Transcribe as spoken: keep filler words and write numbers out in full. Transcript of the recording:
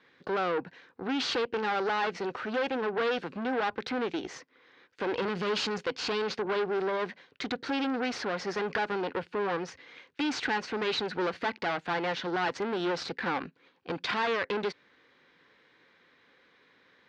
globe, reshaping our lives and creating a wave of new opportunities. From innovations that change the way we live to depleting resources and government reforms, these transformations will affect our financial lives in the years to come. Entire industries